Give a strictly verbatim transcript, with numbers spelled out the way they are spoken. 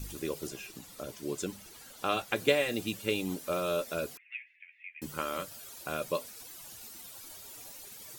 to the opposition uh, towards him. Uh, again, he came uh, uh, in power, uh, but